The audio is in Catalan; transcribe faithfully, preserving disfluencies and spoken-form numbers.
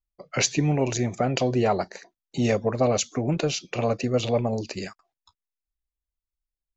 Estimula els infants al diàleg i a abordar les preguntes relatives a la malaltia.